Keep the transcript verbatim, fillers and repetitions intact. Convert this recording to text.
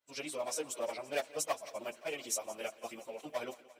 Ուժերի զորամասերն ու ստորաբաժանումները վստահ պաշտպանում են հայրենիքի սահմանները, բախի մթնոլորտում պահելով